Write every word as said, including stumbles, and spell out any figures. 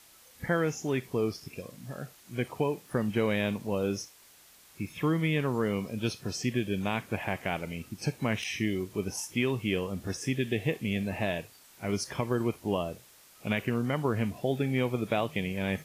perilously close to killing her. The quote from Joanne was, "He threw me in a room and just proceeded to knock the heck out of me. He took my shoe with a steel heel and proceeded to hit me in the head. I was covered with blood. And I can remember him holding me over the balcony, and I